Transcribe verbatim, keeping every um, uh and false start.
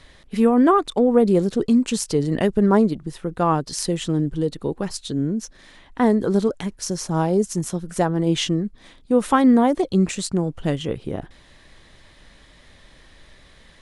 If you are not already a little interested and open-minded with regard to social and political questions, and a little exercised in self-examination, you will find neither interest nor pleasure here.